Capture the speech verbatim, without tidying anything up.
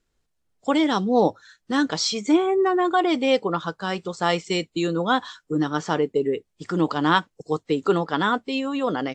これらも、なんか自然な流れで、この破壊と再生っていうのが促されてる、いくのかな、起こっていくのかなっていうようなね、